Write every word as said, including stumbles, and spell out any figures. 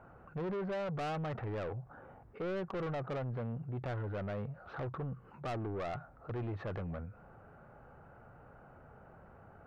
नैरोजा बा मायथाइयाव ए करुणाकरनजों दिथा होजानाय सावथुन बालुआ रिलिज जादोंमोन।